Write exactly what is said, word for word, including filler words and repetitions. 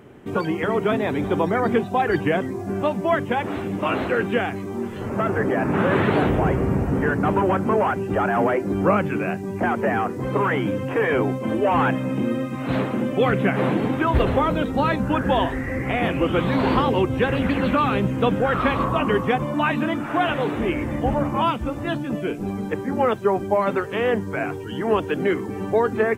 So the aerodynamics of America's fighter jet, the Vortex Thunderjet. Thunderjet, clear to that flight. You're number one for launch, John Elway. Roger that. Countdown, three, two, one. Vortex, still the farthest flying football. And with a new hollow jet engine design, the Vortex Thunderjet flies at incredible speed over awesome distances. If you want to throw farther and faster, you want the new Vortex